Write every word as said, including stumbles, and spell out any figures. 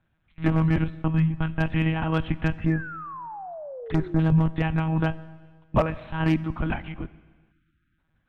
जब मेरो सबैभन्दा धेरै आवश्यकता थियो त्यसबेला म त्यहाँ नहुँदा मलाई साह्रै दुःख लागेको